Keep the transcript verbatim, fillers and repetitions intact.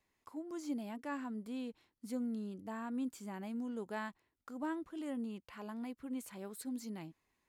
खौ बुजिनाया गाहाम दि जोंनि दा मिन्थिजानाय मुलुगआ गोबां फोलेरनि थालांनायफोरनि सायाव सोमजिनाय।